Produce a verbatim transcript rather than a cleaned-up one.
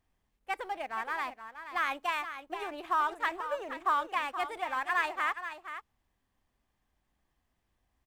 แกจะมาเดือดร้อนอะไรหลานแกมันอยู่ในท้องฉันมันไม่อยู่ในท้องแกแกจะเดือดร้อนอะไรคะ